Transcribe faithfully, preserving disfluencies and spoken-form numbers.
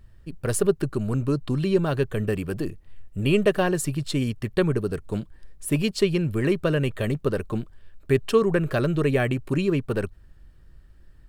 பிரசவத்துக்கு முன்பு துல்லியமாகக் கண்டறிவது நீண்டகால சிகிச்சையைத் திட்டமிடுவதற்கும், சிகிச்சையின் விளைபலனைக் கணிப்பதற்கும், பெற்றோருடன் கலந்துரையாடி புரியவைப்பதற்கும்.